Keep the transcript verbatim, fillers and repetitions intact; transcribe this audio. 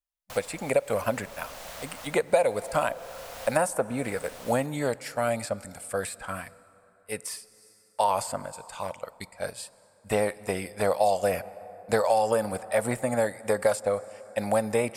but you can get up to one hundred now. You get better with time. And that's the beauty of it. When you're trying something the first time, it's awesome as a toddler because they're, they, they're all in. They're all in with everything, their, their gusto. And when they